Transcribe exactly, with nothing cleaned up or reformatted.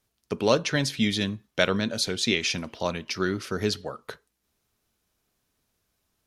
The Blood Transfusion Betterment Association applauded Drew for his work.